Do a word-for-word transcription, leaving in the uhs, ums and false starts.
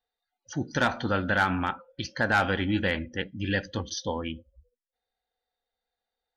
Fu tratto dal dramma "Il cadavere vivente" di Lev Tolstoj.